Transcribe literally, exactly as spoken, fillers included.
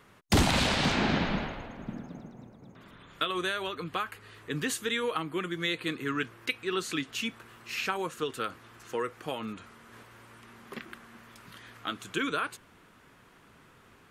Hello there, welcome back. In this video I'm going to be making a ridiculously cheap shower filter for a pond. And to do that,